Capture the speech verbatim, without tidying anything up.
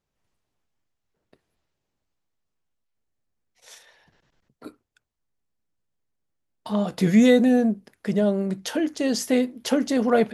그, 아, 듀비에는 그냥 철제 스테, 철제 후라이팬